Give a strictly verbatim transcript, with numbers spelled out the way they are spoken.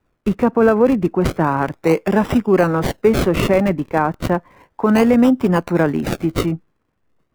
I capolavori di questa arte raffigurano spesso scene di caccia con elementi naturalistici.